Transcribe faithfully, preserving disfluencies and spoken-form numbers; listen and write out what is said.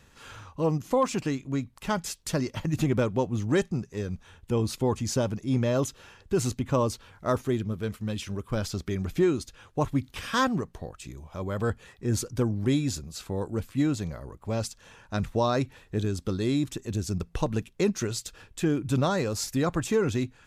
Unfortunately, we can't tell you anything about what was written in those forty-seven emails. This is because our Freedom of Information request has been refused. What we can report to you, however, is the reasons for refusing our request and why it is believed it is in the public interest to deny us the opportunity